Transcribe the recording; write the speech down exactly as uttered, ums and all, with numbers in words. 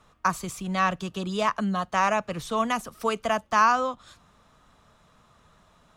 asesinar, que quería matar a personas, fue tratado